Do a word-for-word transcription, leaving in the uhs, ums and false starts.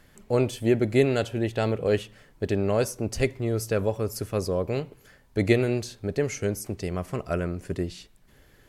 Und wir beginnen natürlich damit, euch mit den neuesten Tech-News der Woche zu versorgen, beginnend mit dem schönsten Thema von allem für dich.